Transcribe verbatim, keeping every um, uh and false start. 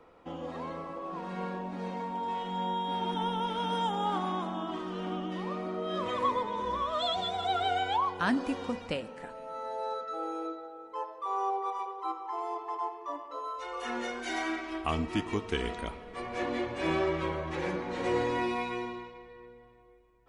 Anticoteca. Anticoteca.